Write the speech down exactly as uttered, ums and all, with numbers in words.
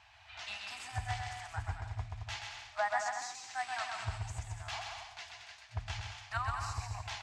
私の心配を無理にするの？どうしても